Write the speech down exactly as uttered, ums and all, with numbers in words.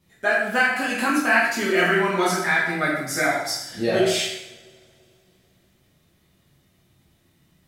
That that it comes back to everyone wasn't acting like themselves, yeah. which